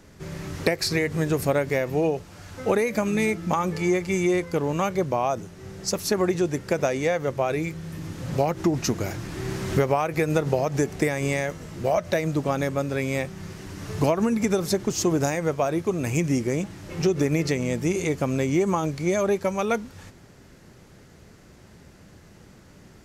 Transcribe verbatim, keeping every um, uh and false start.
Tax rate में जो फ़र्क है वो, और एक हमने एक मांग की है कि ये कोरोना के बाद सबसे बड़ी जो दिक्कत आई है, व्यापारी बहुत टूट चुका है, व्यापार के अंदर बहुत दिक्कतें आई हैं, बहुत टाइम दुकानें बंद रही हैं, गवर्नमेंट की तरफ से कुछ सुविधाएं व्यापारी को नहीं दी गई जो देनी चाहिए थी। एक हमने ये मांग की है और एक हम अलग